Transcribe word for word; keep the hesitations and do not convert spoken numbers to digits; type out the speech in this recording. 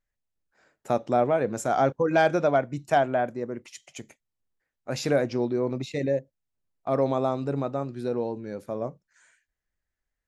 Tatlar var ya, mesela alkollerde de var bitterler diye böyle küçük küçük. Aşırı acı oluyor. Onu bir şeyle aromalandırmadan güzel olmuyor falan.